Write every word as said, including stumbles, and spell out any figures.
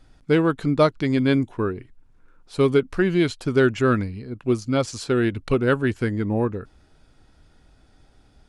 They were conducting an inquiry, so that previous to their journey it was necessary to put everything in order.